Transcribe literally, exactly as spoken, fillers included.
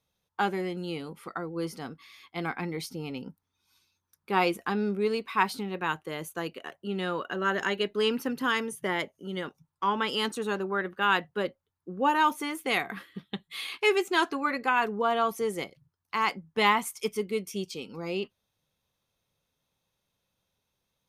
other than you for our wisdom and our understanding. Guys, I'm really passionate about this. Like, uh, you know, a lot of, I get blamed sometimes that, you know, all my answers are the word of God, but what else is there? If it's not the word of God, what else is it? At best, it's a good teaching, right?